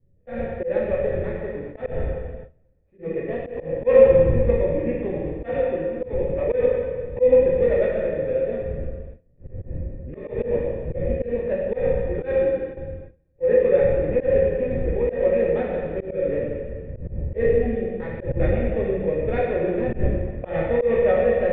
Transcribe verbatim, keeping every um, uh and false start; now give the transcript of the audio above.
estás esperando hacer más que tus padres, sino que estás conforme incluso con vivir con tus padres o incluso con tus abuelos. ¿Cómo se puede hablar de recuperación? No podemos. Aquí tenemos que actuar y rápido. Por eso las primeras decisiones que voy a poner en marcha, señor presidente, es un aseguramiento de un contrato de un año para todos los que ahora están